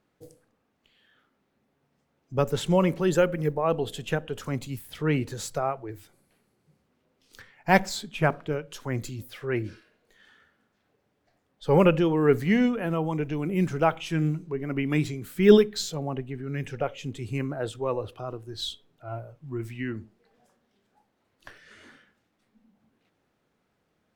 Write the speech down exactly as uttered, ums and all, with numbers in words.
But this morning, please open your Bibles to chapter twenty-three to start with. Acts chapter twenty-three. So I want to do a review and I want to do an introduction. We're going to be meeting Felix. I want to give you an introduction to him as well as part of this uh, review.